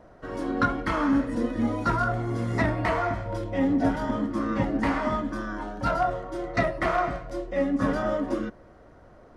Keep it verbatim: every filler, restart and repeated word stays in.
I'm gonna take you up and up and down and down, up and up and down.